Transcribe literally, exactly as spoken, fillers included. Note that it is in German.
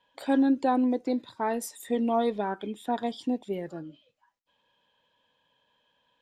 können dann mit dem Preis für Neuwagen verrechnet werden.